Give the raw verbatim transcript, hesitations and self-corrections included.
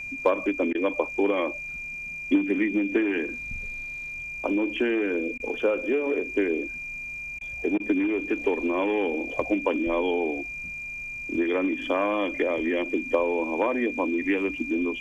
parte también la pastora, infelizmente anoche, o sea, ayer este, hemos tenido este tornado acompañado de granizada que había afectado a varias familias, destruyendo